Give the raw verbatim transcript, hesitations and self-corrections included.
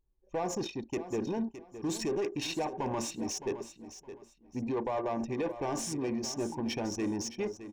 Fransız şirketlerinin Rusya'da iş yapmamasını istedi. Video bağlantıyla Fransız meclisine konuşan Zelenski,